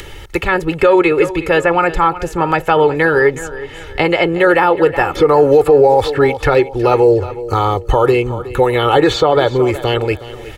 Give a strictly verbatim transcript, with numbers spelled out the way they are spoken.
the cons we go to is because I want to talk to some of my fellow nerds and, and nerd out with them. So no Wolf of Wall Street type level uh, partying going on. I just saw that movie finally